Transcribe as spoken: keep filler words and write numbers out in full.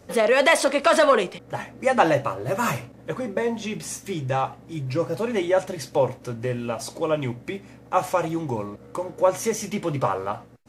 Zero, e adesso che cosa volete? Dai, via dalle palle, vai! E qui Benji sfida i giocatori degli altri sport della scuola Newpie a fargli un gol, con qualsiasi tipo di palla.